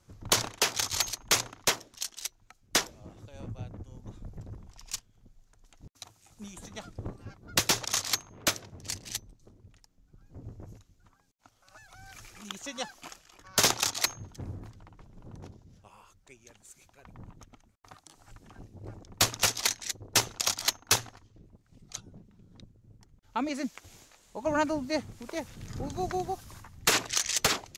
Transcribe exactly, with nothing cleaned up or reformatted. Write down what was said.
Saya bantu. Ni saja. Ni saja. Ah, kaya sekali. Ambil sin. Okey, mana tu dia? Putih. Go go go go.